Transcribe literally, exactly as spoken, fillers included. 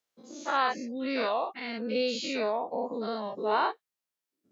otuz saat buluyor. Yani değişiyor okuldan okula.